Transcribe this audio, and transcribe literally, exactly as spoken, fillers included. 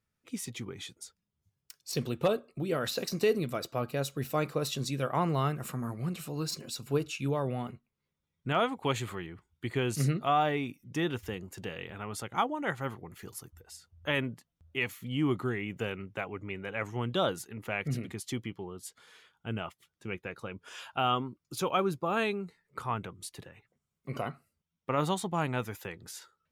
key situations. Simply put, we are a sex and dating advice podcast where we find questions either online or from our wonderful listeners, of which you are one. Now I have a question for you because mm-hmm. I did a thing today and I was like, I wonder if everyone feels like this. And if you agree, then that would mean that everyone does, in fact, mm-hmm. because two people is enough to make that claim. Um, so I was buying condoms today. Okay. But I was also buying other things.